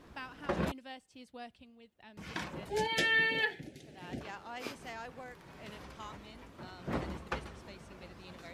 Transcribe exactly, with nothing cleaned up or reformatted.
about how the university is working with um, businesses? For that, yeah, I would say I work in a department um, that is the business facing bit of the university.